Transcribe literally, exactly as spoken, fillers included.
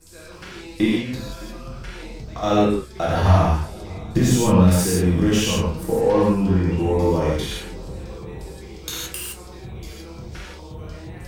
Eid al-Adha. This one is a celebration for all Muslims worldwide.